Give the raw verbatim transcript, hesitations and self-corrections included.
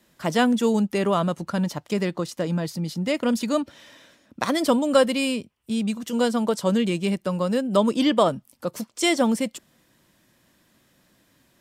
가장 좋은 때로 아마 북한은 잡게 될 것이다 이 말씀이신데 그럼 지금 많은 전문가들이 이 미국 중간선거 전을 얘기했던 거는 너무 일 번 그러니까 국제정세